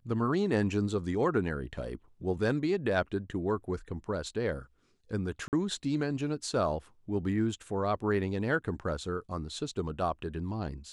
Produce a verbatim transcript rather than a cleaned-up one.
The marine engines of the ordinary type will then be adapted to work with compressed air, and the true steam engine itself will be used for operating an air compressor on the system adopted in mines.